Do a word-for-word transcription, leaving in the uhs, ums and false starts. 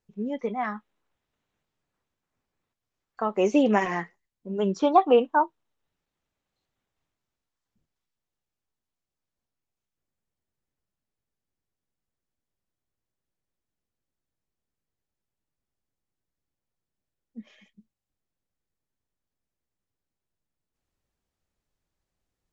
Như thế nào? Có cái gì mà mình chưa nhắc đến không?